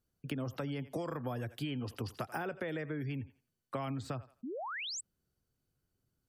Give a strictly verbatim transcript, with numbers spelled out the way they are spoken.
ostajien korvaa ja kiinnostusta L P-levyihin, kansa